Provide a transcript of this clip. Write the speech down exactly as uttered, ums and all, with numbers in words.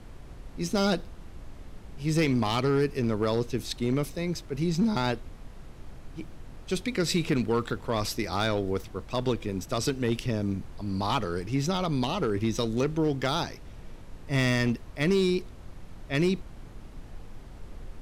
he's not, he's a moderate in the relative scheme of things, but he's not, he, just because he can work across the aisle with Republicans doesn't make him a moderate. He's not a moderate. He's a liberal guy. And any, any